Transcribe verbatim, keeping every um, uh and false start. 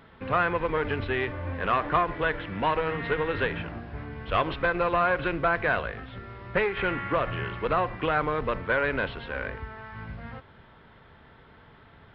Time of emergency in our complex modern civilization. Some spend their lives in back alleys, patient drudges without glamour but very necessary.